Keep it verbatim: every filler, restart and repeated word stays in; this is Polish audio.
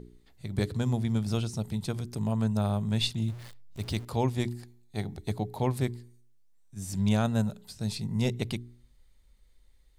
Jakby jak my mówimy wzorzec napięciowy, to mamy na myśli jakiekolwiek, jakby, jakąkolwiek zmianę, w sensie nie, jakie,